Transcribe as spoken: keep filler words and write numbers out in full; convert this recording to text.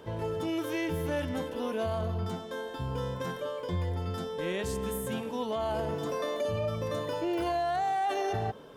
Viver no plural, este singular